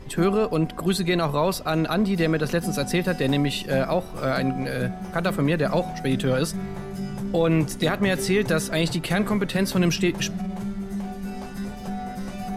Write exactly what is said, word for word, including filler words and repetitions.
höre. Und Grüße gehen auch raus an Andi, der mir das letztens erzählt hat, der nämlich äh, auch äh, ein äh, Bekannter von mir, der auch Spediteur ist. Und der hat mir erzählt, dass eigentlich die Kernkompetenz von dem Ste